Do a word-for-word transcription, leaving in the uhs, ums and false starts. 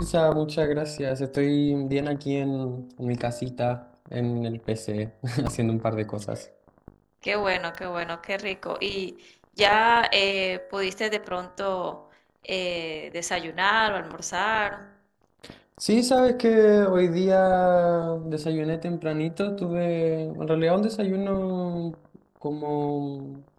Isa, muchas gracias. Estoy bien aquí en, en mi casita, en el P C, haciendo un par de cosas. Qué bueno, qué bueno, qué rico. ¿Y ya eh, pudiste de pronto eh, desayunar o almorzar? Sí, sabes que hoy día desayuné tempranito, tuve en realidad un desayuno como